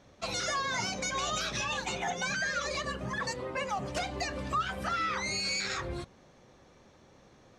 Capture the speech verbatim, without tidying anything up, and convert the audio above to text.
¡Pero qué te pasa!